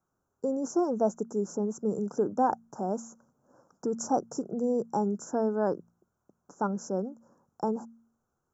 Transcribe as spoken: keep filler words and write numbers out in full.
Initial investigations may include blood tests to check kidney and thyroid function and